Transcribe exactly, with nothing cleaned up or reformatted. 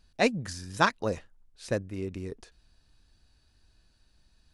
"Exactly," said the Idiot.